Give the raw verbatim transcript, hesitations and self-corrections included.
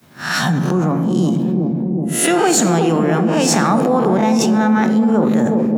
很不容易。是为什么有人会想要剥夺单亲妈妈应有的